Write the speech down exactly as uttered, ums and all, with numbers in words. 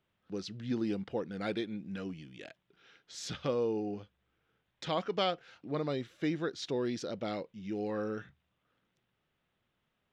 was really important, and I didn't know you yet. So talk about one of my favorite stories about your